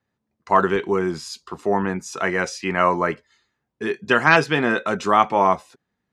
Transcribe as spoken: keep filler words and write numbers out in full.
Part of it was performance, I guess, you know, like it, there has been a, a drop off